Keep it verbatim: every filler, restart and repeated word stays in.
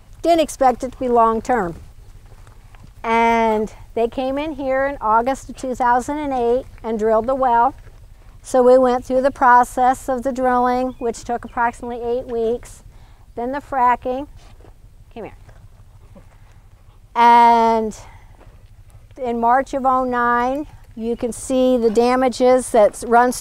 Didn't expect it to be long-term. And they came in here in August of two thousand eight and drilled the well. So we went through the process of the drilling, which took approximately eight weeks. Then the fracking. Come here. And in March of oh nine, you can see the damages that runs